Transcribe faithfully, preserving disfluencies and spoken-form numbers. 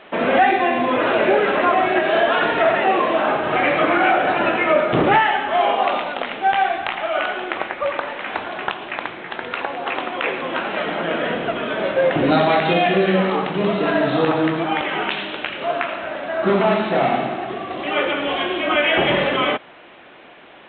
Na makiety zdjęcie, że Kowalska